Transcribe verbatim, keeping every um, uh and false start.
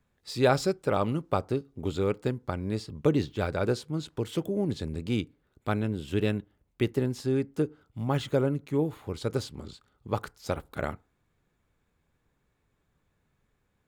سیاست تر٘اونہٕ پتہٕ گُزٲر تٔمۍ پنٛنس بٔڑس جائیدادس منٛز پُرسکون زِنٛدگی، پنٛنٮ۪ن زُرٮ۪ن پیٚترٮ۪ن سۭتۍ تہٕ مشغلن كِہو فُرصتس منٛز وقت صرف کران ۔